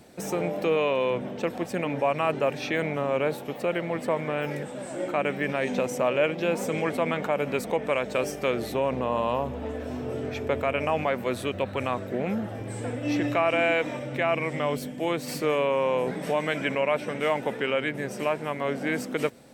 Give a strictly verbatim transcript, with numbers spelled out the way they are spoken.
Sunt cel puțin în Banat, dar și în restul țării, mulți oameni care vin aici să alerge. Sunt mulți oameni care descoperă această zonă și pe care n-au mai văzut-o până acum și care chiar mi-au spus, oameni din oraș unde eu am copilărit, din Slatina, mi-au zis cât de